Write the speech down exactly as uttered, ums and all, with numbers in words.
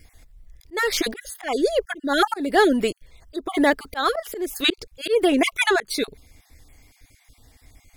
నా షుగర్ స్థాయి ఇప్పుడు మామూలుగా ఉంది. ఇప్పుడు నాకు కావలసిన స్వీట్ ఏదైనా తినవచ్చు.